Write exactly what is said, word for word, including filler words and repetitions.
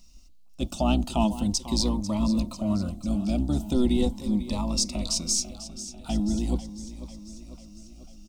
The Climb Conference is around the corner, November thirtieth in Dallas, Texas. I really hope